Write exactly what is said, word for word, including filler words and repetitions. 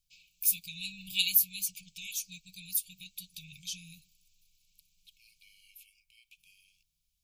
qui sont quand même relativement sécuritaires. Je vois pas comment tu pourrais perdre tout ton argent.